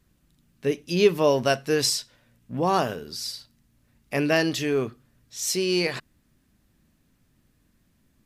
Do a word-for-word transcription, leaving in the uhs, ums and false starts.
the evil that this was, and then to see